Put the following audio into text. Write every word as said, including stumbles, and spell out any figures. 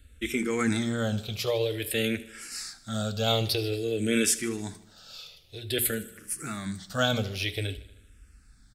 You can go in here and control everything uh, down to the little minuscule different um, parameters you can